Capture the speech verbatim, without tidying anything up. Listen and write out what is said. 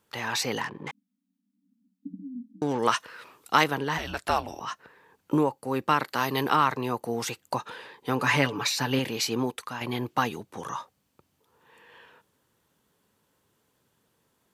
toteaa selänne. Kuulla, aivan lähellä taloa, nuokkui partainen aarniokuusikko, jonka helmassa lirisi mutkainen pajupuro.